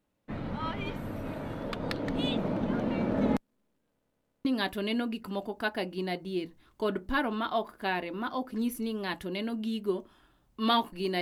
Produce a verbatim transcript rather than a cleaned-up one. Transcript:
Ni ng'ato neno gik moko kaka gin adier, kod paro ma ok kare ma ok nyis ni ng'ato neno gigo ma ok gin adier.